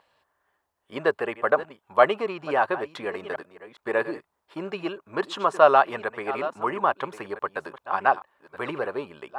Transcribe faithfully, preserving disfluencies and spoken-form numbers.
இந்த திரைப்படம் வணிக ரீதியாக வெற்றியடைந்தது. பிறகு ஹிந்தியில் மிர்ச் மசாலா என்ற பெயரில் மொழிமாற்றம் செய்யப்பட்டது. ஆனால் வெளிவரவே இல்லை.